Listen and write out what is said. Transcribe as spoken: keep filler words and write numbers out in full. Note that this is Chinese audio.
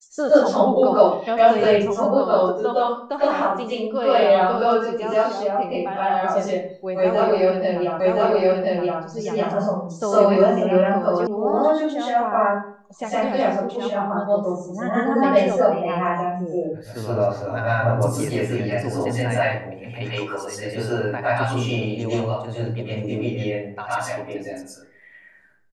是宠物狗，然后所以宠物狗都都很金贵，然后就比较需要陪伴，而且我也在我有可养，我也在我有可养，就是养那种收留的流浪狗，就哦就不需要花，相对来说不需要花多多时间，那他每次都陪他这样子。是的，是的，那我自己也是一样，就是我现在每天陪狗的时间就是带它出去遛了，就是边边边边打小便这样子。